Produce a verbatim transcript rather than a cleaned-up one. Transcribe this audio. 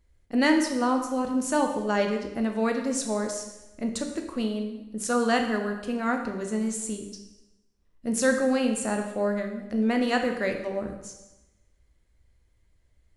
And then Sir Launcelot himself alighted and avoided his horse, and took the queen, and so led her where King Arthur was in his seat. And Sir Gawain sat afore him, and many other great lords.